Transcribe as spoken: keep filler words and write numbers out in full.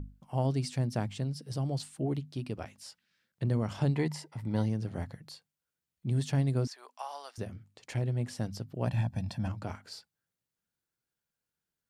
all these transactions is almost forty gigabytes, and there were hundreds of millions of records. And he was trying to go through all of them to try to make sense of what happened to Mount Gox.